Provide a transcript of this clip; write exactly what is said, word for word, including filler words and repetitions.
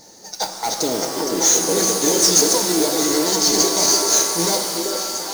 Attends,